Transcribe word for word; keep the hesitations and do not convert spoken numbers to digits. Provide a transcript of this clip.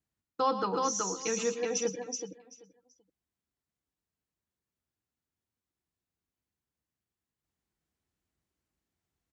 Todos. Todos. Eu juro, eu juro pra você.